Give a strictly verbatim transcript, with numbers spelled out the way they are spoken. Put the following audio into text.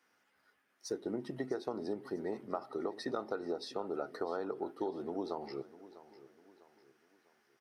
Cette multiplication des imprimés marque l'occidentalisation de la querelle autour de nouveaux enjeux.